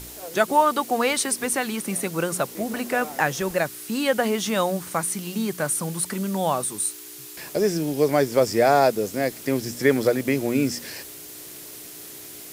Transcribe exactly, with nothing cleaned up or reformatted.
De acordo com este especialista em segurança pública, a geografia da região facilita a ação dos criminosos. Às vezes ruas mais esvaziadas, né, que tem os extremos ali bem ruins,